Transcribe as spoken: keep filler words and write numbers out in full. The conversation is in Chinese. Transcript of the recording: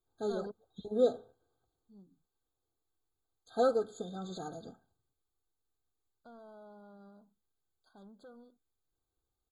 它也会音乐。嗯，还有个选项是啥来着？呃，弹筝。